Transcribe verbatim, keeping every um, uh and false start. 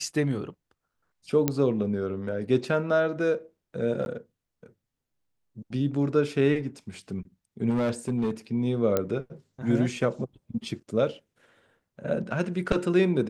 istemiyorum. Çok zorlanıyorum ya. Geçenlerde e, bir burada şeye gitmiştim. Üniversitenin etkinliği vardı. Aha. Yürüyüş yapmak için çıktılar. E, hadi bir katılayım dedim.